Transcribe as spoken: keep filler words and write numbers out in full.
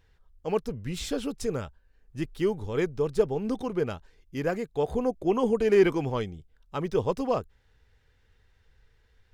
আমার তো বিশ্বাস হচ্ছে না যে কেউ ঘরের দরজা বন্ধ করবে না। এর আগে কখনো কোনো হোটেলে এরকম হয়নি। আমি তো হতবাক!